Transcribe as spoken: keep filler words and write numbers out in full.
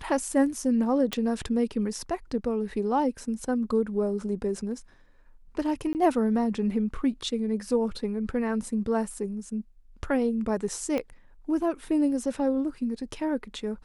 has sense and knowledge enough to make him respectable if he likes in some good worldly business, but I can never imagine him preaching and exhorting and pronouncing blessings and praying by the sick without feeling as if I were looking at a caricature.